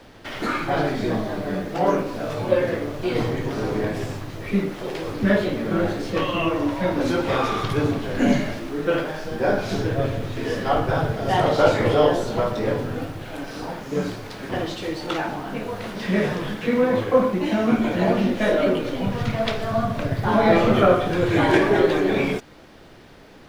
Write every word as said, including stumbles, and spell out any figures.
It's not bad. That's not bad results. It's about the effort. That is true. So we got one. Yeah. She was supposed to be coming. And she had to.